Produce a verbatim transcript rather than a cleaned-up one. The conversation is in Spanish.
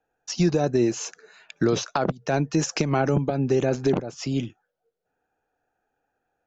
Ciudades: los habitantes quemaron banderas de Brasil.